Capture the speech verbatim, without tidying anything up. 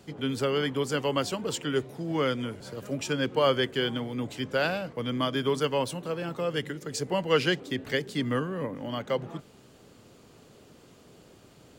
de nous arriver avec d'autres informations parce que le coût, euh, ne, ça fonctionnait pas avec euh, nos, nos critères. On a demandé d'autres informations, on travaille encore avec eux. Fait que c'est pas un projet qui est prêt, qui est mûr. On a encore beaucoup de